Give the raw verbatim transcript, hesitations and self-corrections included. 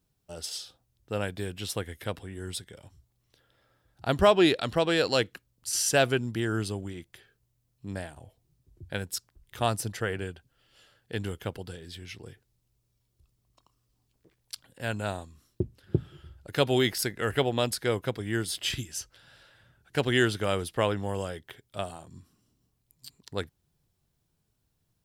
less than I did just like a couple years ago. I'm probably I'm probably at like seven beers a week now, and it's concentrated into a couple days usually. And um, a couple weeks or a couple months ago, a couple years, geez, a couple years ago, I was probably more like um, like